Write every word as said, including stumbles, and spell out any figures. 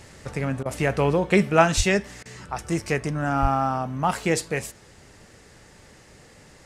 prácticamente lo hacía todo. Cate Blanchett, actriz que tiene una magia especial